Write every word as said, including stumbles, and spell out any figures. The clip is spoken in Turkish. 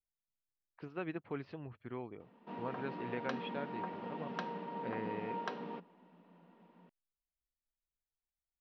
Kız da bir de polisin muhbiri oluyor. Bunlar biraz illegal işler de yapıyorlar ama eee,